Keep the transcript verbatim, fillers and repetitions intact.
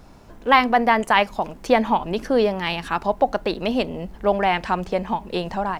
แรงบันดาลใจของเทียนหอมนี่คือยังไงอะคะเพราะปกติไม่เห็นโรงแรมทำเทียนหอมเองเท่าไหร่